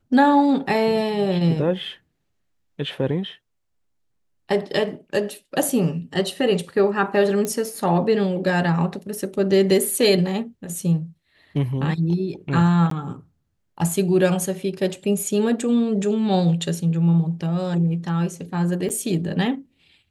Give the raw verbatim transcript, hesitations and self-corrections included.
Não, é, Cidade? É diferente? é, é, é di- assim, é diferente, porque o rapel geralmente você sobe num lugar alto para você poder descer, né? Assim, Uhum. aí É. a, a segurança fica tipo em cima de um, de um monte, assim, de uma montanha e tal, e você faz a descida, né?